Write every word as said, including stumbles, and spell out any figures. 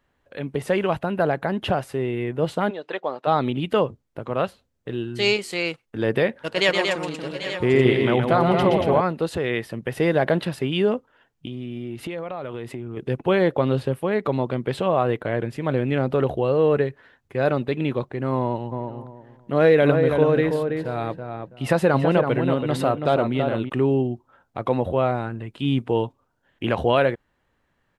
Empecé a ir bastante a la cancha hace dos años, tres, cuando estaba Milito, ¿te acordás? El, Sí, sí. el D T. Lo quería mucho, Milito. Sí, me gustaba mucho cómo jugaba, entonces empecé a ir a la cancha seguido. Y sí, es verdad lo que decís. Después, cuando se fue, como que empezó a decaer. Encima le vendieron a todos los jugadores, quedaron técnicos que no, no eran los mejores. O sea, quizás eran buenos, pero no, no se adaptaron bien al club, a cómo juega el equipo y los jugadores.